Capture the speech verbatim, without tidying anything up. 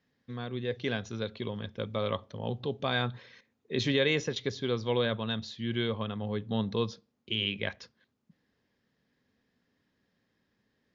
már ugye kilencezer kilométert beleraktam autópályán, és ugye a részecskeszűrő az valójában nem szűrő, hanem ahogy mondod, éget.